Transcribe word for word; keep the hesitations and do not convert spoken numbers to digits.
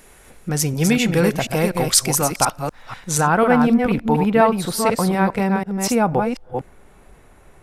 Mezi nimiž byly také kousky zlata. Zároveň jim prý povídal, co si o nějakém Ciabo.